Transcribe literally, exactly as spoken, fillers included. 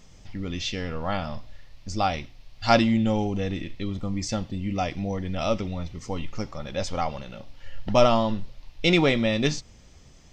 you really share it around. It's like, how do you know that it, it was gonna be something you like more than the other ones before you click on it? That's what I want to know. But um anyway, man, this